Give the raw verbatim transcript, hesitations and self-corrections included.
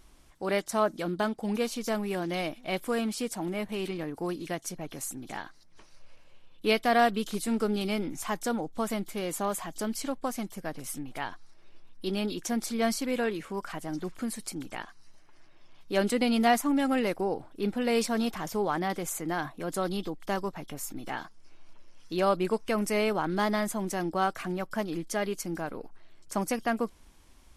올해 첫 연방공개시장위원회 에프오엠씨 정례회의를 열고 이같이 밝혔습니다. 이에 따라 미 기준금리는 사 점 오 퍼센트에서 사 점 칠오 퍼센트가 됐습니다. 이는 이천칠년 십일월 이후 가장 높은 수치입니다. 연준은 이날 성명을 내고 인플레이션이 다소 완화됐으나 여전히 높다고 밝혔습니다. 이어 미국 경제의 완만한 성장과 강력한 일자리 증가로 정책 당국